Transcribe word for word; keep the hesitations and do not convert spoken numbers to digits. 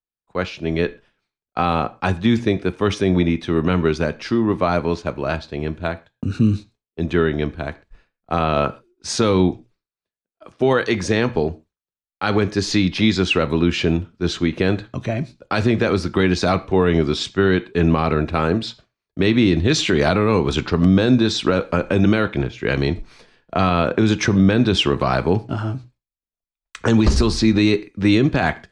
questioning it. Uh, I do think the first thing we need to remember is that true revivals have lasting impact, mm-hmm. enduring impact. Uh, so, for example, I went to see Jesus Revolution this weekend. Okay. I think that was the greatest outpouring of the Spirit in modern times, maybe in history. I don't know. It was a tremendous, re- uh, in American history, I mean. Uh, it was a tremendous revival. Uh-huh. And we still see the the impact